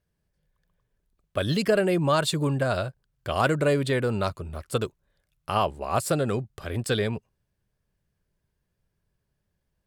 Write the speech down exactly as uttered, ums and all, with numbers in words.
Pallikaranai Marsh గుండా car drive చేయడం నాకు నచ్చదు. ఆ వాసనను భరించలేము.